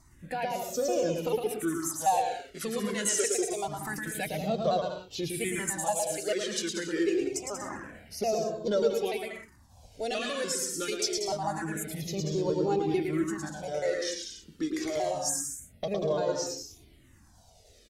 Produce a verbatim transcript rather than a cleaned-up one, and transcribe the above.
Guys, say in focus groups that if a woman has sex with them on the first or second hookup, she's feeling less relationship or dating terror. So, you know, it's like, when I was nineteen, my mother was teaching me what you want to give your first marriage because otherwise